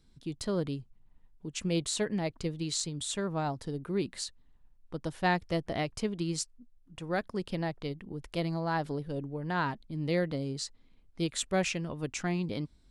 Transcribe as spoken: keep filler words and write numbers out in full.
utility, which made certain activities seem servile to the Greeks, but the fact that the activities directly connected with getting a livelihood were not, in their days, the expression of a trained and